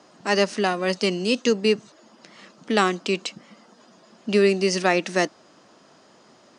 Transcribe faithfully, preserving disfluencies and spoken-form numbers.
other flowers, they need to be planted during this right weather.